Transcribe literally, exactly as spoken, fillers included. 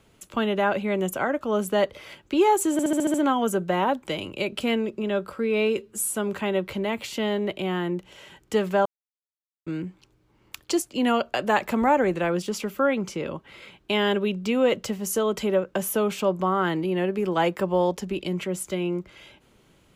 pointed out here in this article is that B S isn't always a bad thing. It can, you know, create some kind of connection and develop just, you know, that camaraderie that I was just referring to. And we do it to facilitate a, a social bond, you know, to be likable, to be interesting.